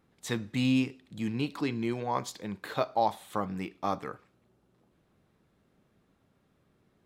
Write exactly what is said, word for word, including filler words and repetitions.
to be uniquely nuanced and cut off from the other.